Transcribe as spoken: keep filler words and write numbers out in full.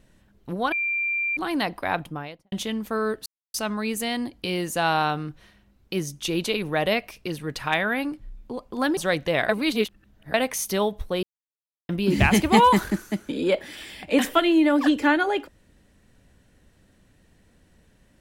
One line that grabbed my attention for some reason is um is J J Redick is retiring. L- let me right there. I read Redick still plays N B A basketball. Yeah, it's funny, you know. He kind of like